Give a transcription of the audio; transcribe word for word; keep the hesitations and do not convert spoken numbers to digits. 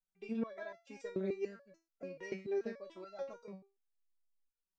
Team वगैरह अच्छी चल रही है, देख लेते कुछ हो जाता तो।